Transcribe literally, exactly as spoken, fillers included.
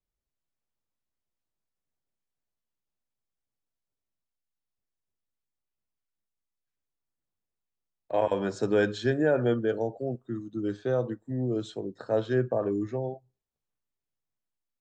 Oh, mais ça doit être génial, même les rencontres que vous devez faire, du coup, euh, sur le trajet, parler aux gens.